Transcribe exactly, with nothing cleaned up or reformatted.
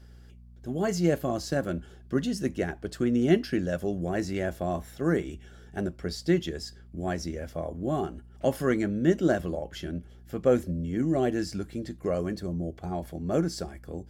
The Y Z F R seven bridges the gap between the entry-level Y Z F R three and the prestigious Y Z F R one, offering a mid-level option for both new riders looking to grow into a more powerful motorcycle